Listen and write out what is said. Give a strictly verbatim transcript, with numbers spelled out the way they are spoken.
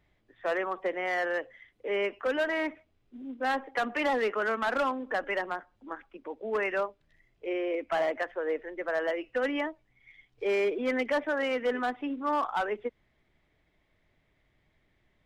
solemos tener eh, colores, las camperas de color marrón, camperas más, más tipo cuero, eh, para el caso de Frente para la Victoria, eh, y en el caso de, del masismo, a veces